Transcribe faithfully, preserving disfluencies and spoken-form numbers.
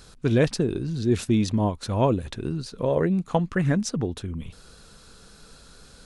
The letters, if these marks are letters, are incomprehensible to me.